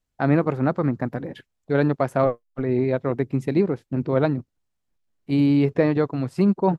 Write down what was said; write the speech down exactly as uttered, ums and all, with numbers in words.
A mí en lo personal, pues me encanta leer. Yo el año pasado leí alrededor de quince libros en todo el año. Y este año llevo como cinco